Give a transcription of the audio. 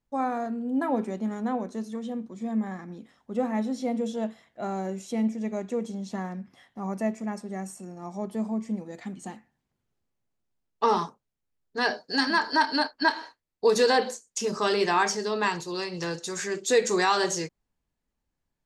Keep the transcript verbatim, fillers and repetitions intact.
哇，那我决定了，那我这次就先不去迈阿密，我就还是先就是呃，先去这个旧金山，然后再去拉斯维加斯，然后最后去纽约看比赛。哦，那那那那那那，我觉得挺合理的，而且都满足了你的就是最主要的几